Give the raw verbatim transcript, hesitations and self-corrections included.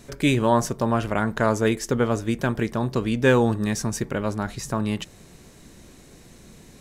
Všetkých, volám sa Tomáš Vránka a za X T B vás vítam pri tomto videu. Dnes som si pre vás nachystal niečo